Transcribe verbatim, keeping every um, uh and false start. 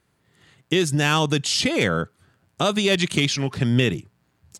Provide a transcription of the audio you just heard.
is now the chair of the Educational Committee.